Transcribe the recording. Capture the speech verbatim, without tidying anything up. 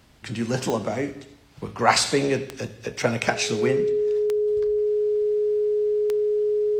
can do little about. We're grasping at, at, at trying to catch the wind.